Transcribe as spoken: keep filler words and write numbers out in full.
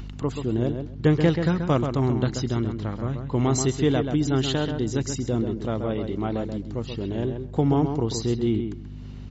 professionnels. Dans quel cas parle-t-on d'accident de travail? Comment se fait la prise en charge des accidents de travail et des maladies professionnelles? Comment procéder